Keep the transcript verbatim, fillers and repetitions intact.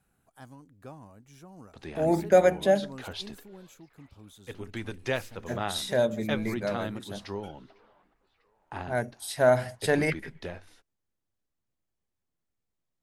ऊंट का बच्चा it would be the death of a man every time it was drawn and अच्छा चलिए